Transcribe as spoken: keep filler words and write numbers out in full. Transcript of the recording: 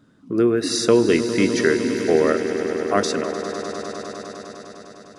Lewis solely featured for Arsenal.